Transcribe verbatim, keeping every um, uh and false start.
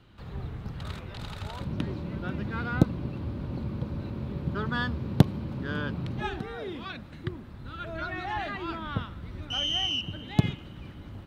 Stand the cara. German. Good.